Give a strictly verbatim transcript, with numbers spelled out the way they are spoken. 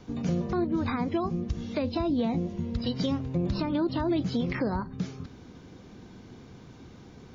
放入坛中，再加盐、鸡精、香油调味即可。